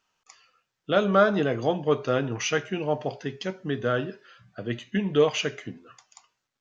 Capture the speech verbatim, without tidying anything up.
L'Allemagne et la Grande-Bretagne ont chacune remporté quatre médailles avec une d'or chacune.